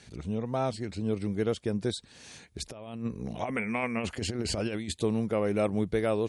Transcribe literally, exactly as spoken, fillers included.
El señor Mas y el señor Junqueras, que antes estaban, hombre, no, no es que se les haya visto nunca bailar muy pegados,